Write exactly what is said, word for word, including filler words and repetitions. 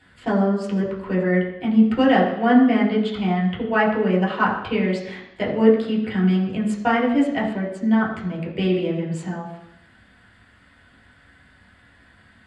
Fellow's lip quivered, and he put up one bandaged hand to wipe away the hot tears that would keep coming in spite of his efforts not to make a baby of himself.